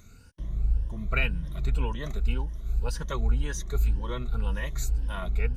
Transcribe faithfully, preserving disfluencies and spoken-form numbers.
Comprèn, a títol orientatiu, les categories que figuren en l'annex a aquest